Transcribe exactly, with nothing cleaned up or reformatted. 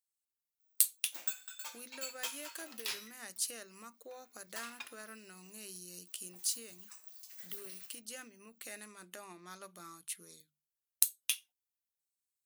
Wi lobo aye kabedo me acel ma kwo pa dano twero nonge iye i kin ceng, dwe ki jami mukene madongo ma Lubanga ocweyo.